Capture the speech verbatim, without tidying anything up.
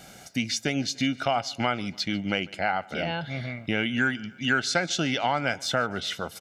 these things do cost money to make happen. Yeah. Mm-hmm. You know, you're you're essentially on that service for